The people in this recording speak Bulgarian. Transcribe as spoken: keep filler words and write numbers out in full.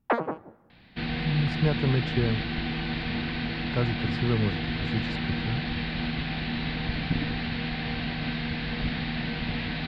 Смятаме, че тази красива музика, класическата,